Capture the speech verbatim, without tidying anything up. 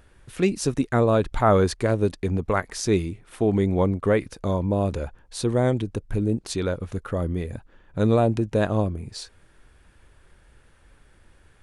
Fleets of the Allied powers gathered in the Black Sea, forming one great armada, surrounded the peninsula of the Crimea and landed their armies.